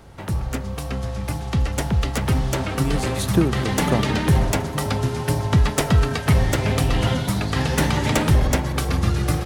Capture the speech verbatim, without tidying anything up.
music studio dot com